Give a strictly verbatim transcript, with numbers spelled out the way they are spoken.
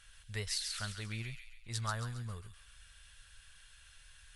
This, friendly reader, is my only motive.